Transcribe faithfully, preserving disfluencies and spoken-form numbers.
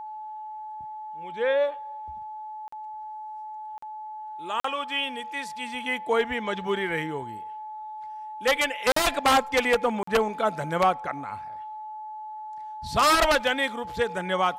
मुझे लालू जी, नीतीश जी की कोई भी मजबूरी रही होगी, लेकिन एक बात के लिए तो मुझे उनका धन्यवाद करना है, सार्वजनिक रूप से धन्यवाद